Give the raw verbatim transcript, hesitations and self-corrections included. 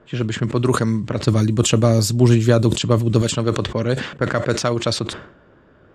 żebyśmy pod ruchem pracowali, bo trzeba zburzyć wiadukt, trzeba wybudować nowe podpory. P K P cały czas od